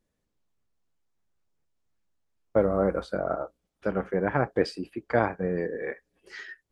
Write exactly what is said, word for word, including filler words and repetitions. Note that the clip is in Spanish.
Pero a ver, o sea, ¿te refieres a específicas de,